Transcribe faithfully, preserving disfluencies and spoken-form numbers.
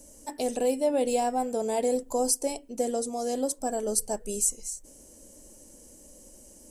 El rey debería abandonar el coste de los modelos para los tapices.